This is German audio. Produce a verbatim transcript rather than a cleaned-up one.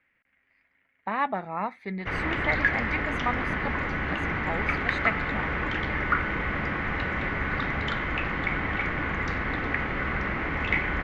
Barbara findet zufällig ein dickes Manuskript, das im Haus versteckt war.